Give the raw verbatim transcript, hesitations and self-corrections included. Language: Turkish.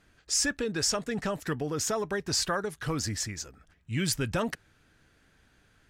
Sip into something comfortable to celebrate the start of cozy season. Use the Dunk